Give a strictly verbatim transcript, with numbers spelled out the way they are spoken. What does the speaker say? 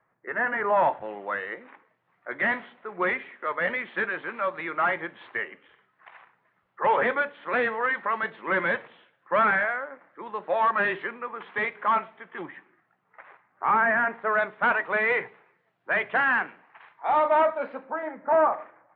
in any lawful way, against the wish of any citizen of the United States, prohibits slavery from its limits prior to the formation of a state constitution? I answer emphatically, they can. How about the Supreme Court?